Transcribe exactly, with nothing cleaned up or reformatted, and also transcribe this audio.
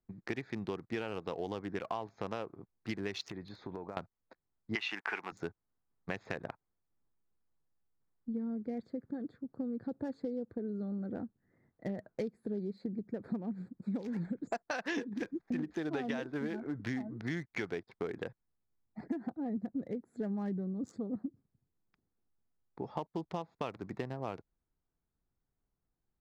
Gryffindor bir arada olabilir. Al sana birleştirici slogan. Yeşil kırmızı. Mesela. Ya gerçekten çok komik. Hatta şey yaparız onlara. Ee, ekstra yeşillikle falan yolluyoruz. Slytherin de geldi mi büyük, büyük göbek böyle. Aynen, ekstra maydanoz falan. Bu Hufflepuff vardı. Bir de ne vardı?